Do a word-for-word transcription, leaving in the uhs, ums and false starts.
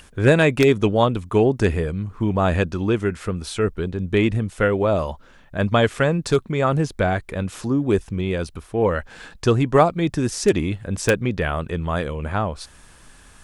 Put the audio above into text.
Then I gave the wand of gold to him whom I had delivered from the serpent, and bade him farewell. And my friend took me on his back, and flew with me as before, till he brought me to the city, and set me down in my own house.